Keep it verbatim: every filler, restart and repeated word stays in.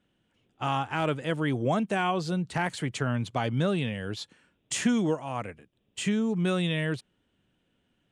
Uh, out of every one thousand tax returns by millionaires, two were audited. Two millionaires